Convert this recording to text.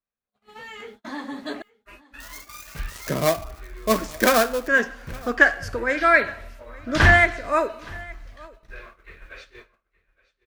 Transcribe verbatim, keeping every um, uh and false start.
Scott! Oh, Scott, look at this! Look at Scott, where are you going? Look at this! Oh!